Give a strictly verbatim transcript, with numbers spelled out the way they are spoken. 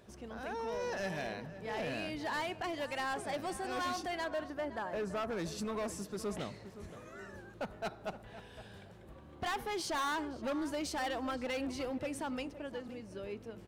Que não tem como. É, e aí, é. já, aí perde a graça. Aí você não, não é um gente... treinador de verdade. Exatamente, a gente não gosta dessas pessoas, não. Pra fechar, vamos deixar uma grande, um pensamento para dois mil e dezoito.